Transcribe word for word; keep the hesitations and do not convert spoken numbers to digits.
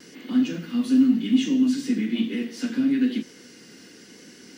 Ancak havzanın geniş olması sebebiyle Sakarya'daki